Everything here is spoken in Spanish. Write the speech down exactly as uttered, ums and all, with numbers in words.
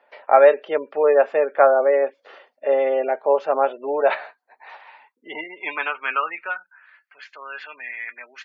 a ver quién puede hacer cada vez eh, la cosa más dura y, y menos melódica, pues todo eso me, me gusta.